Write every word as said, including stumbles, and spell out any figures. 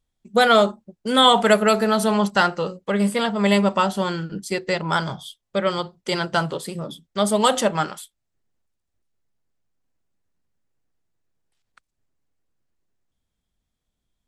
Bueno, no, pero creo que no somos tantos, porque es que en la familia de mi papá son siete hermanos, pero no tienen tantos hijos. No, son ocho hermanos.